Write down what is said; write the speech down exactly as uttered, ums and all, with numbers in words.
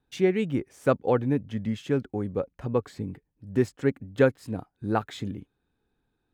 ꯆꯦꯔꯤꯒꯤ subordinate ꯖꯨꯗꯤꯁꯤꯌꯦꯜ ꯑꯣꯏꯕ ꯊꯕꯛꯁꯤꯡ district ꯖꯖꯅ ꯂꯥꯛꯁꯤꯜꯂꯤ꯫